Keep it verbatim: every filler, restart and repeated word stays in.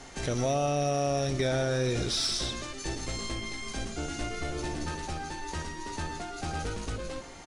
Come on, guys.